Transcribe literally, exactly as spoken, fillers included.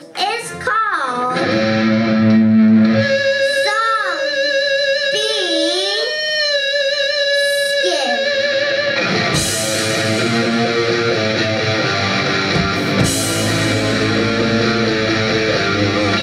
is called zombie skin.